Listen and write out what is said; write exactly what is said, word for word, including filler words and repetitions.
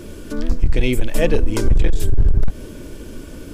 You can even edit the images.